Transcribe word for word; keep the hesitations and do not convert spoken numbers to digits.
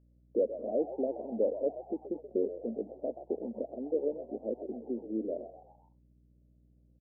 Der Preis lag an der Ostküste und umfasste unter anderem die Halbinsel Jela.